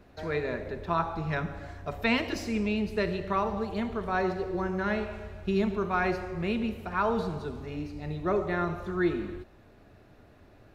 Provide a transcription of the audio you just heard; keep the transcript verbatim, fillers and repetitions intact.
way to, to talk to him. A fantasy means that he probably improvised it one night. He improvised maybe thousands of these, and he wrote down three.